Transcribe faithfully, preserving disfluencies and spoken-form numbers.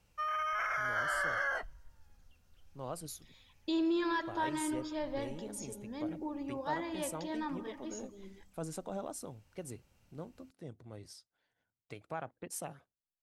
Nossa. Nossa, isso... Pai, isso é bem assim, você tem que parar, tem que parar pra pensar um tempinho pra poder fazer essa correlação. Quer dizer, não tanto tempo, mas tem que parar pra pensar.